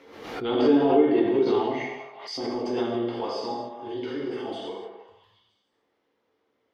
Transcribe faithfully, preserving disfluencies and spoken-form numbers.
vingt et un rue des Beaux Anges, cinquante et un mille trois cents Vitry-le-François.